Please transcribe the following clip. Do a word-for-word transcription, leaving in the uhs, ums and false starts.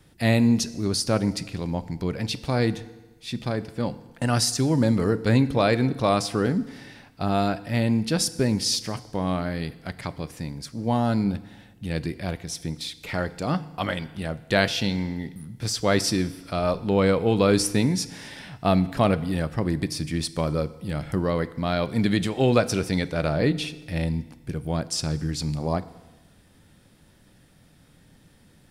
And we were studying To Kill a Mockingbird, and she played, she played the film. And I still remember it being played in the classroom uh, and just being struck by a couple of things. One, you know, the Atticus Finch character. I mean, you know, dashing, persuasive uh, lawyer, all those things. Um, kind of, you know, probably a bit seduced by the, you know, heroic male individual, all that sort of thing at that age, and a bit of white saviorism and the like.